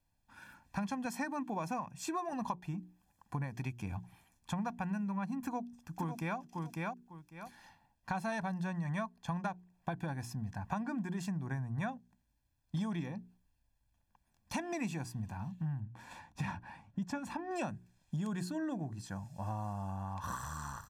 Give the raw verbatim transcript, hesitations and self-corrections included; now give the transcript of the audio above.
당첨자 세 분 뽑아서 씹어먹는 커피 보내드릴게요. 정답 받는 동안 힌트곡 듣고 올게요. 듣고 올게요. 듣고 올게요. 가사의 반전 영역 정답 발표하겠습니다. 방금 들으신 노래는요. 이효리의 텐 미닛이었습니다. 음. 자, 이천삼 년 이효리 솔로곡이죠. 와, 하,